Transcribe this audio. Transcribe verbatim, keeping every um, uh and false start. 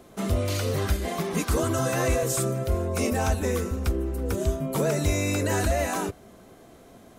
Mikono ya Yesu inale, kweli inalea.